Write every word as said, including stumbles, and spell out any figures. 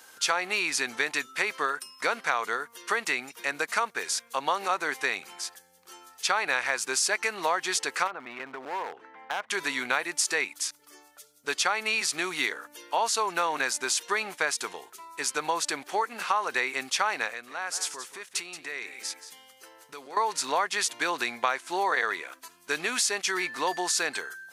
Chinese invented paper, gunpowder, printing, and the compass, among other things. China has the second largest economy in the world, after the United States. The Chinese New Year, also known as the Spring Festival, is the most important holiday in China and lasts for fifteen days. The world's largest building by floor area, the New Century Global Center,